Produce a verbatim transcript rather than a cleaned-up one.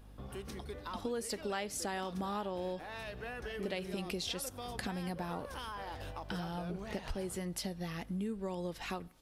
holistic lifestyle model that I think is just coming about, um, that plays into that new role of how